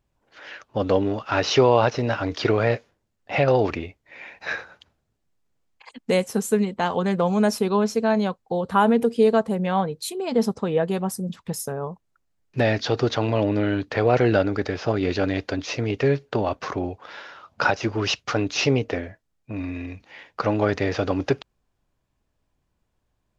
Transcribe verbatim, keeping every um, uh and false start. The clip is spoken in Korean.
뭐 너무 아쉬워하지는 않기로 해, 해요, 우리. 네, 좋습니다. 오늘 너무나 즐거운 시간이었고, 다음에도 기회가 되면 이 취미에 대해서 더 이야기해봤으면 좋겠어요. 네, 저도 정말 오늘 대화를 나누게 돼서 예전에 했던 취미들, 또 앞으로 가지고 싶은 취미들, 음, 그런 거에 대해서 너무 뜻깊